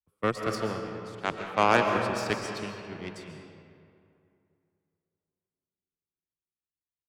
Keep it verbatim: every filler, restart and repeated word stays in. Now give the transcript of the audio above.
First Thessalonians chapter five, verses sixteen through eighteen.